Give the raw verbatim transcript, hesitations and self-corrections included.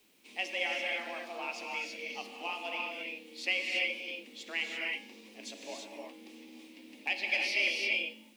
as they are their core philosophies of quality, safety, strength, and support. As you can see,